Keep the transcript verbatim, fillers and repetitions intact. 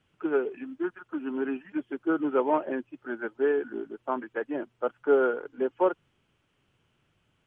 que je veux dire que je me réjouis de ce que nous avons ainsi préservé le, le sang des Tchadiens, parce que les forces